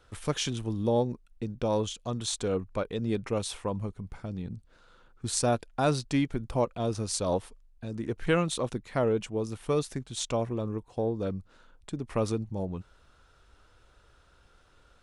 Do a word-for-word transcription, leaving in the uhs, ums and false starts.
Reflections were long indulged undisturbed by any address from her companion, who sat as deep in thought as herself, and the appearance of the carriage was the first thing to startle and recall them to the present moment.